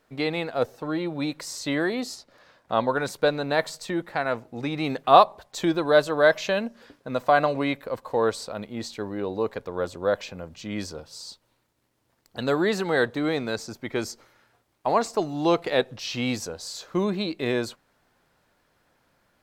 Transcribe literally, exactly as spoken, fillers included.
Beginning a three-week series. Um, we're going to spend the next two kind of leading up to the resurrection, and the final week, of course, on Easter, we will look at the resurrection of Jesus. And the reason we are doing this is because I want us to look at Jesus, who he is.